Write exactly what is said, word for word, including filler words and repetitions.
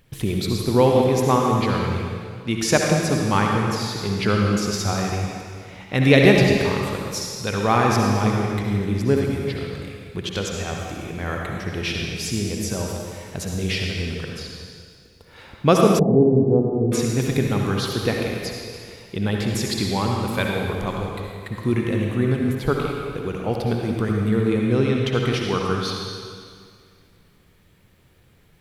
Themes was the role of Islam in Germany, the acceptance of migrants in German society, and the identity conflicts that arise in migrant communities living in Germany, which doesn't have the American tradition of seeing itself as a nation of immigrants. Muslims have lived in Germany in significant numbers for decades. In nineteen sixty-one, the Federal Republic concluded an agreement with Turkey that would ultimately bring nearly a million Turkish workers